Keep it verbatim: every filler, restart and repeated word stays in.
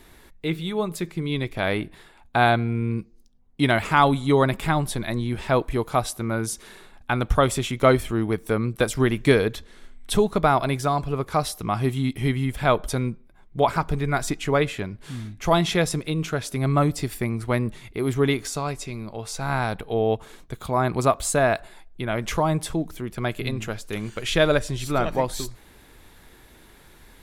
If you want to communicate, um, you know, how you're an accountant and you help your customers and the process you go through with them, that's really good. Talk about an example of a customer who you who you've helped and what happened in that situation. Mm. Try and share some interesting, emotive things when it was really exciting or sad or the client was upset. You know, and try and talk through to make it mm. interesting, but share the lessons you've learned whilst.